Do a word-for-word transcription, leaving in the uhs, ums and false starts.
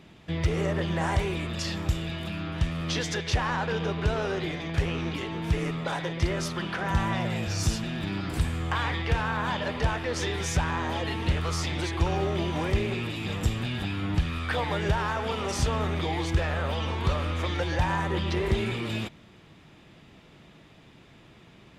Dead at night, just a child of the blood in pain, getting fed by the desperate cries. I got a darkness inside, it never seems to go away. Come alive when the sun goes down, run from the light of day.